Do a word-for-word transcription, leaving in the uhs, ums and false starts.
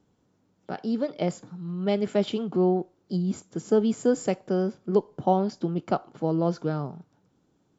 but even as manufacturing grow ease the services sector look poised to make up for lost ground